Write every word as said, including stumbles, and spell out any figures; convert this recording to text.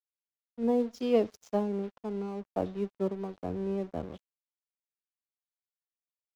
найди официальный канал хабиб нурмагомедова